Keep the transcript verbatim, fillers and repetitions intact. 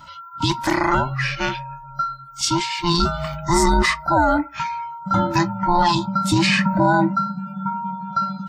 Петруша, чеши за ушком, да пой тишком.